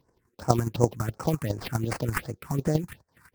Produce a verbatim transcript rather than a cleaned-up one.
come and talk about content. So I'm just going to say content.